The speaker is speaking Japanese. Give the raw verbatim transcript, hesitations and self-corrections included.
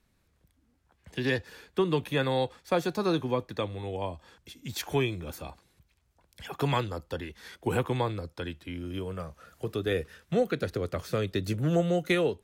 それで、どんどんあの、最初タダで配ってたものは、いちコインがさ、ひゃくまんになったり、ごひゃくまんになったりというようなことで、儲けた人がたくさんいて、自分も儲けようっ